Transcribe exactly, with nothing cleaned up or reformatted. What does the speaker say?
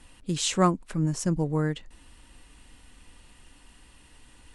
He shrunk from the simple word.